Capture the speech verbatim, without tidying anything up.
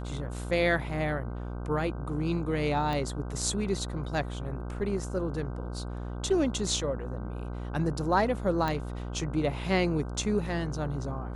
She had fair hair and bright green-gray eyes with the sweetest complexion and the prettiest little dimples, two inches shorter than me, and the delight of her life should be to hang with two hands on his arm.